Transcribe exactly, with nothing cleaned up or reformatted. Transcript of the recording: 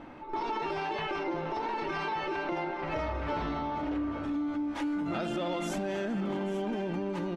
از آسمون